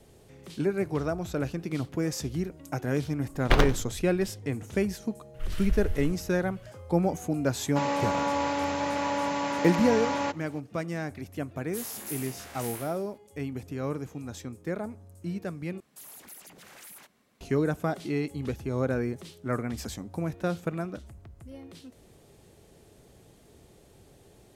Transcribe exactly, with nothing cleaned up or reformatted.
Les recordamos a la gente que nos puede seguir a través de nuestras redes sociales en Facebook, Twitter e Instagram como Fundación Tierra. El día de hoy me acompaña Cristian Paredes, él es abogado e investigador de Fundación Terram y también geógrafa e investigadora de la organización. ¿Cómo estás, Fernanda? Bien.